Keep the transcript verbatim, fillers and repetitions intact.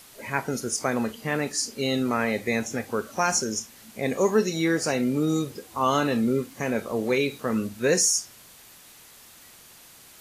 happens with spinal mechanics in my advanced neckwork classes. And over the years, I moved on and moved kind of away from this